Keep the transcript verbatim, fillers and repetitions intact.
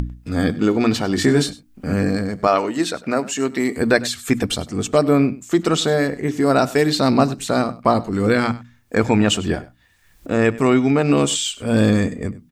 ε, λεγόμενες αλυσίδες ε, παραγωγής, από την άποψη ότι εντάξει, φύτεψα τέλος πάντων, φύτρωσε, ήρθε η ώρα, θέρισα, μάζεψα, πάρα πολύ ωραία, έχω μια σοδιά. Ε, προηγουμένως ε,